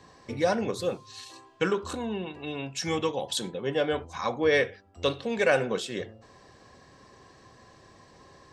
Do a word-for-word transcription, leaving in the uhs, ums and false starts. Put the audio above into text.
얘기하는 것은 별로 큰 음, 중요도가 없습니다. 왜냐하면 과거의 어떤 통계라는 것이